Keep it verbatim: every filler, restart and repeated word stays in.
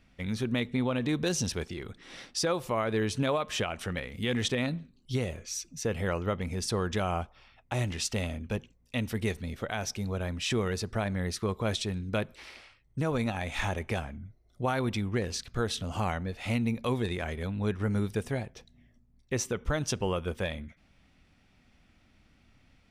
things would make me want to do business with you. So far, there's no upshot for me. You understand? Yes, said Harold, rubbing his sore jaw. I understand, but, and forgive me for asking what I'm sure is a primary school question, but knowing I had a gun, why would you risk personal harm if handing over the item would remove the threat? It's the principle of the thing.